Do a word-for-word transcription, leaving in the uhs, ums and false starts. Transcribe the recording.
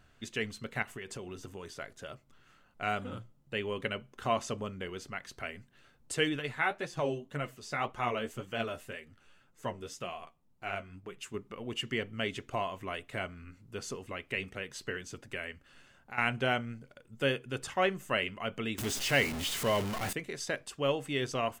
James McCaffrey at all as the voice actor. Um, huh. They were going to cast someone new as Max Payne. Two, they had this whole kind of Sao Paulo favela thing from the start, um, which would which would be a major part of like um, the sort of like gameplay experience of the game. And um, the the time frame, I believe, was changed from, I think it's set twelve years after